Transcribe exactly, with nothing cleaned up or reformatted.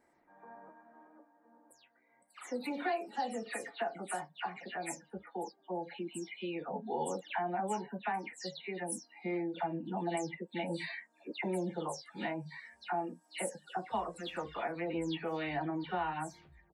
It's a great pleasure to accept the Best Academic Support for P P T award. Um, I want to thank the students who um, nominated me. It means a lot to me. Um, it's a part of the job that I really enjoy, and I'm glad